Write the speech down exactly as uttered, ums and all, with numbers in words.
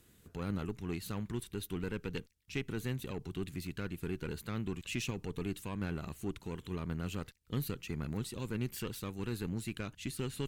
Poiana Lupului s-a umplut destul de repede. Cei prezenți au putut vizita diferitele standuri și și-au potolit foamea la food court-ul amenajat. Însă cei mai mulți au venit să savureze muzica și să